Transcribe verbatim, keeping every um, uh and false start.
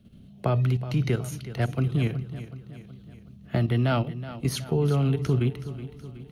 public details, tap on here, and now scroll down a little bit